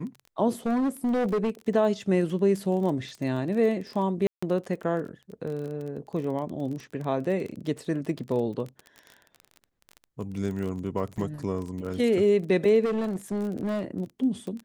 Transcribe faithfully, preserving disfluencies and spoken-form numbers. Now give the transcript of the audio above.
Ama sonrasında o bebek bir daha hiç mevzu bahis olmamıştı yani ve şu an bir anda tekrar e, kocaman olmuş bir halde getirildi gibi oldu. Ama bilemiyorum, bir bakmak Evet. lazım Peki belki de. e, bebeğe verilen isimle mutlu musun?